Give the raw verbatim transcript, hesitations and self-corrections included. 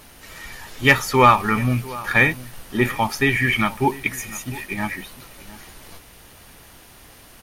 Hier soir, Le Monde titrait: Les Français jugent l'impôt excessif et injuste.